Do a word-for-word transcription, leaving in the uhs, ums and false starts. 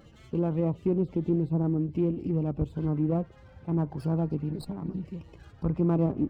de las reacciones que tiene Sara Montiel y de la personalidad tan acusada que tiene Sara Montiel. Porque María,